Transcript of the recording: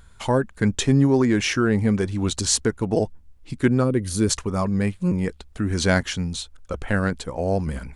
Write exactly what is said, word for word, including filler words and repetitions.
heart continually assuring him that he was despicable, he could not exist without making it, through his actions, apparent to all men.